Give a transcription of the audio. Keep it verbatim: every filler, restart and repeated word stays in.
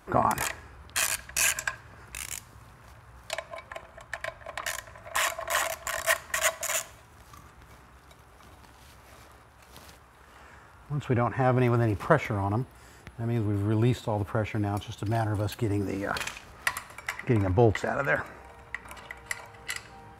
gone. Once we don't have any with any pressure on them, that means we've released all the pressure. Now it's just a matter of us getting the uh, getting the bolts out of there.